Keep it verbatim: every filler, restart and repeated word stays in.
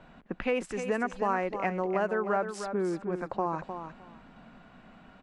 The paste is then applied and the leather rubbed smooth with a cloth.